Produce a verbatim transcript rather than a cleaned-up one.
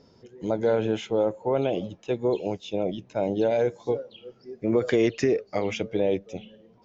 Amagaju yashobora kubona igitego umukino ugitangira ariko Wimbo Keïta ahusha penaliti.